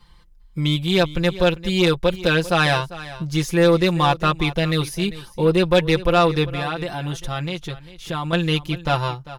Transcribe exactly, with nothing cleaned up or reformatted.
मिगी अपने भरतिये उप्पर तरस आया जिसलै ओह्दे माता-पिता ने उस्सी ओह्दे बड्डे भ्राऊ दे ब्याह् दे अनुश्ठानें च शामल नेईं कीता हा।